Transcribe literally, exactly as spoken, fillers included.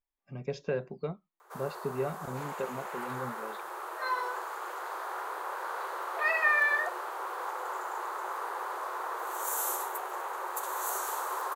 En aquesta època va estudiar en un internat de llengua anglesa.